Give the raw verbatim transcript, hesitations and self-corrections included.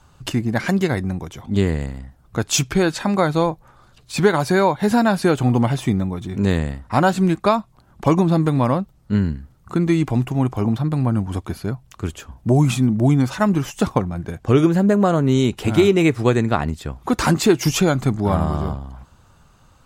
기획인의 한계가 있는 거죠. 예. 그러니까 집회에 참가해서 집에 가세요, 해산하세요 정도만 할 수 있는 거지. 네. 안 하십니까? 벌금 삼백만 원? 음. 근데 이 범토몰이 벌금 삼백만 원 무섭겠어요? 그렇죠. 모이신, 모이는 사람들의 숫자가 얼만데. 벌금 삼백만 원이 개개인에게 네. 부과되는 거 아니죠? 그 단체 주체한테 부과하는 아. 거죠.